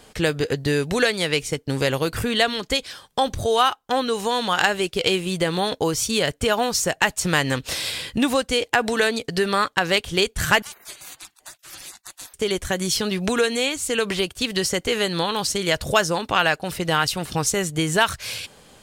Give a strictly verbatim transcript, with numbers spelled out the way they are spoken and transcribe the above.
club de Boulogne avec cette nouvelle recrue, la montée en Pro A en novembre avec évidemment aussi Terence Atman. Nouveauté à Boulogne demain avec les traditions. Les traditions du Boulonnais, c'est l'objectif de cet événement lancé il y a trois ans par la Confédération française des arts